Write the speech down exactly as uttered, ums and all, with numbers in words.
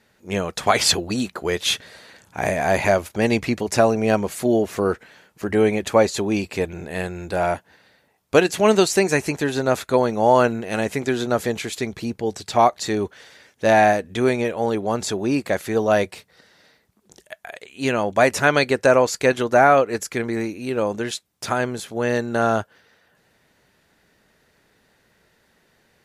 you know, twice a week, which I, I have many people telling me I'm a fool for, for doing it twice a week. And, and, uh, but it's one of those things. I think there's enough going on, and I think there's enough interesting people to talk to that doing it only once a week, I feel like, you know, by the time I get that all scheduled out, it's going to be, you know, there's times when, uh,